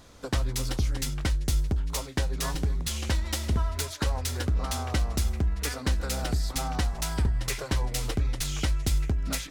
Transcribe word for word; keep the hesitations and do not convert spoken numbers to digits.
The body was a tree. Call me Daddy Long Beach. Bitch, call me a clown. Cause I make that ass smile. Hit that hoe on the beach. Now she